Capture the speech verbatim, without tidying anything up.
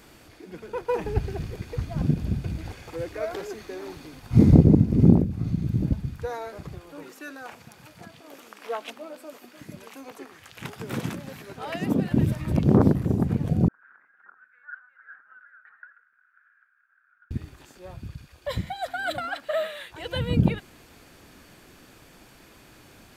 Por acá cosita, ven. Está, tú Gisela. Ya, compóngala solo. Ay, espérate. Yo también quiero.